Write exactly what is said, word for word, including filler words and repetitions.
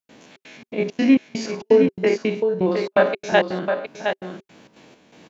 Actually, this whole this whole goes for everyone.